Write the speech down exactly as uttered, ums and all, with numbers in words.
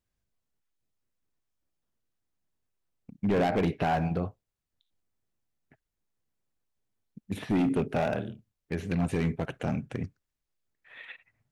Llora gritando. Sí, total. Es demasiado impactante.